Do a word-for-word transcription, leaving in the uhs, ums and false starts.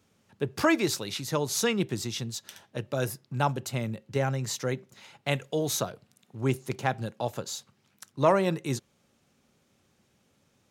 But previously, she's held senior positions at both number ten Downing Street and also with the Cabinet Office. Lorian is